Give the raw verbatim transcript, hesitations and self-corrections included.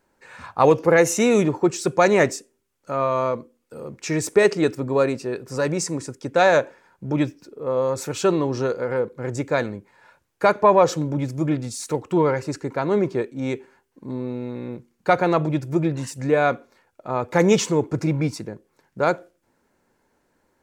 А вот про Россию хочется понять, через пять лет, вы говорите, эта зависимость от Китая будет совершенно уже радикальной. Как, по-вашему, будет выглядеть структура российской экономики и как она будет выглядеть для конечного потребителя? Да?